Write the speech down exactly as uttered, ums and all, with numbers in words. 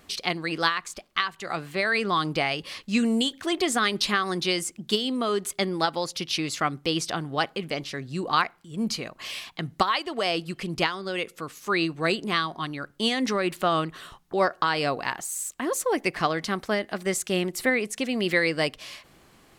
and relaxed after a very long day. Uniquely designed challenges, game modes, and levels to choose from based on what adventure you are into. And by the way, you can download it for free right now on your Android phone or iOS. I also like the color template of this game. It's very, it's giving me very like